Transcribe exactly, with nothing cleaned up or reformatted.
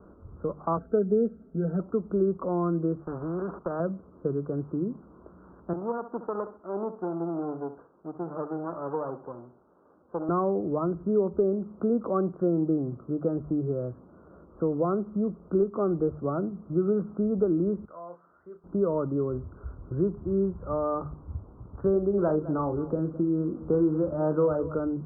So after this you have to click on this Reels tab. Here you can see, and you have to select any trending music which is having an arrow icon. So now once we open, click on trending, we can see here. So once you click on this one, you will see the list of fifty audios which is uh, trending right now. You can see there is an arrow icon